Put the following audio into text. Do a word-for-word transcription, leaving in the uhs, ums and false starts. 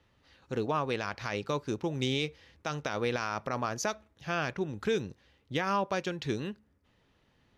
หรือว่าเวลาไทยก็คือพรุ่งนี้ตั้งแต่เวลาประมาณสักห้าทุ่มครึ่งยาวไปจนถึง